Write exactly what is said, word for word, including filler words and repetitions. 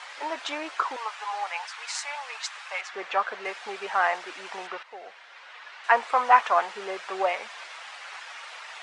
In the dewy cool of the mornings, we soon reached the place where Jock had left me behind the evening before, and from that on he led the way.